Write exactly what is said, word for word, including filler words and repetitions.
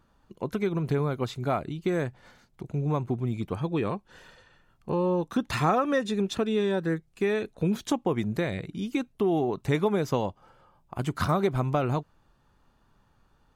어떻게 그럼 대응할 것인가? 이게 또 궁금한 부분이기도 하고요. 어, 그 다음에 지금 처리해야 될 게 공수처법인데 이게 또 대검에서 아주 강하게 반발을 하고